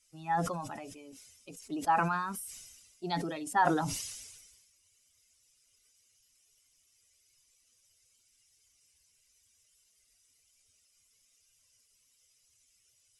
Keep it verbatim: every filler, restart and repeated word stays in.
feminidad como para que explicar más y naturalizarlo.